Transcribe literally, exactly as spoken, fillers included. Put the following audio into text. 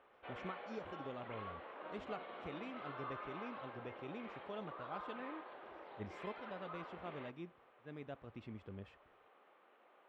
משמע היא הכי גדולה בעולם. יש לה כלים על גבי כלים על גבי כלים שכל המטרה שלהם זה לסרוק את הדאטאבייס שלך ולהגיד זה מידע פרטי שמשתמש.